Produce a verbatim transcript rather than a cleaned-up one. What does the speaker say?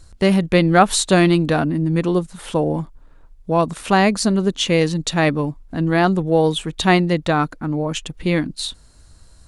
There had been rough stoning done in the middle of the floor, while the flags under the chairs and table and round the walls retained their dark, unwashed appearance.